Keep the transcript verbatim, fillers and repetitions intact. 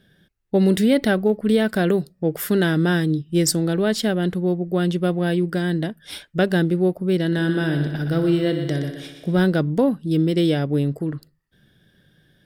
Omuntu yeetaaga okulya akalo okufuna amaanyi y'ensonga lwaki abantu b'obugwanjuba bwa Uganda bagambibwa okubeera n'amaanyi agawerera ddala kubanga bo y'emmere yaabwe enkulu.